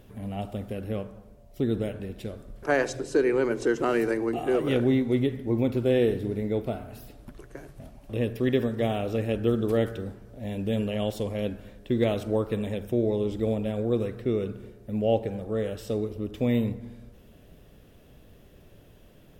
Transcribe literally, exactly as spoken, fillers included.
and I think that helped clear that ditch up. Past the city limits, there's not anything we can do about uh, yeah, it. Yeah, we, we, get, we went to the edge. We didn't go past. Okay. Yeah. They had three different guys. They had their director, and then they also had two guys working. They had four-wheelers going down where they could and walking the rest. So it was between